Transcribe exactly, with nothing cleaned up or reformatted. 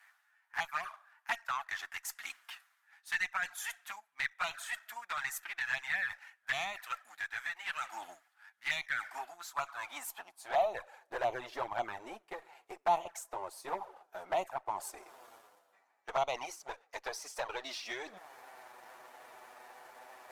Alors, attends que je t'explique. Ce n'est pas du tout, mais pas du tout dans l'esprit de Daniel d'être ou de devenir un gourou. Bien qu'un gourou soit un guide spirituel de la religion brahmanique et par extension, un maître à penser. Le brahmanisme est un système religieux